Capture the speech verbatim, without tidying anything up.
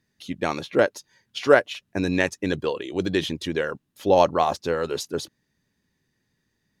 down the stretch, stretch, and the Nets' inability, with addition to their flawed roster, their, their